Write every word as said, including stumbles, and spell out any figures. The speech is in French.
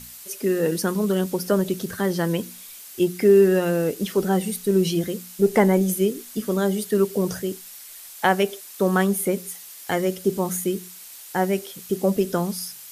Est-ce que le syndrome de l'imposteur ne te quittera jamais et que euh, il faudra juste le gérer, le canaliser, il faudra juste le contrer avec ton mindset, avec tes pensées, avec tes compétences,